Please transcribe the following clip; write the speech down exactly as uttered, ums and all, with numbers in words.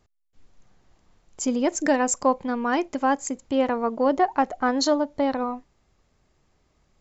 телец гороскоп на май двадцать первого года от анжела перро